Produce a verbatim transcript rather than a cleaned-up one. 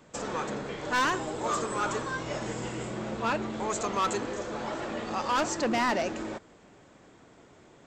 Aston Martin. Huh? Aston Martin. What? Aston Martin. Uh, Automatic.